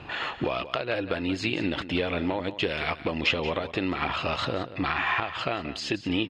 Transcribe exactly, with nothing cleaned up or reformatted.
وقال البانيزي إن اختيار الموعد جاء عقب مشاورات مع مع حاخام سيدني